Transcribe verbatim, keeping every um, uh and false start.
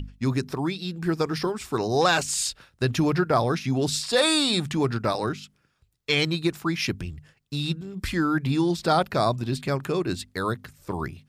You'll get three Eden Pure Thunderstorms for less than two hundred dollars. You will save two hundred dollars, and you get free shipping. Eden Pure Deals dot com. The discount code is Eric three.